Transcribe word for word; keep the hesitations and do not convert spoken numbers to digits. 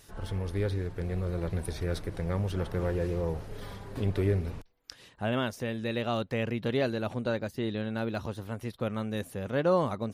Próximos días y dependiendo de las necesidades que tengamos y las que vaya yo intuyendo. Además, el delegado territorial de la Junta de Castilla y León en Ávila, José Francisco Hernández Herrero, ha